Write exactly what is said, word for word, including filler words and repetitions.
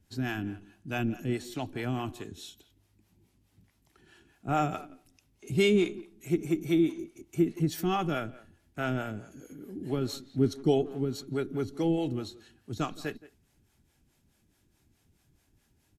than, than a sloppy artist. Uh, he, he, he, he, his father uh, was, was, was, was, was galled, was, was upset.